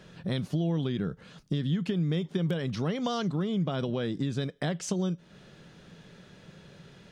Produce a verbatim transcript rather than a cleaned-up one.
and floor leader. If you can make them better, and Draymond Green, by the way, is an excellent